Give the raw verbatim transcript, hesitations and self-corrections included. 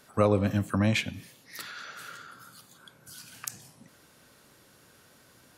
relevant information.